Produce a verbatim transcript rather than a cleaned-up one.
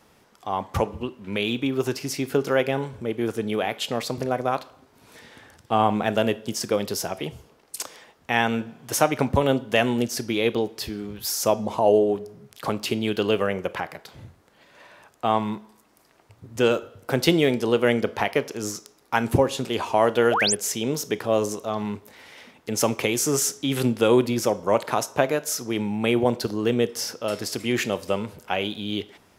Um, probably, maybe with a T C filter again, maybe with a new action or something like that. Um, and then it needs to go into Savi. And the Savi component then needs to be able to somehow continue delivering the packet. Um, the continuing delivering the packet is unfortunately harder than it seems, because um, in some cases, even though these are broadcast packets, we may want to limit uh, distribution of them, that is